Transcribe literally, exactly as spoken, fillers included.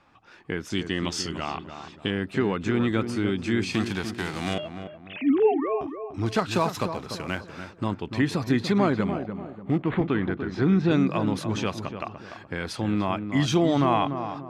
えー、続いていますが、えー、今日はじゅうにがつじゅうしちにちですけれども、むちゃくちゃ暑かったですよね。なんと T シャツいちまいでも本当外に出て全然あの過ごしやすかった、えー、そんな異常な